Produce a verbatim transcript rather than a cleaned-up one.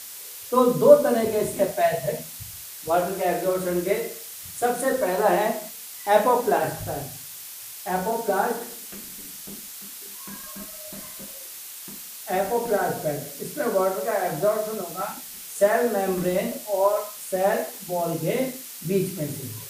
तो दो तरह के इसके पैथ है वाटर के एब्जॉर्प्शन के। सबसे पहला है apoplast path. Apoplast apoplast path इसमें वाटर का एब्जॉर्प्शन होगा सेल मेम्ब्रेन और सेल वॉल के बीच में से।